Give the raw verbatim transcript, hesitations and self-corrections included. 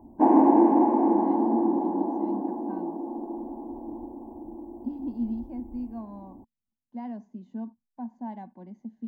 Y dije así como, claro, si yo pasara por ese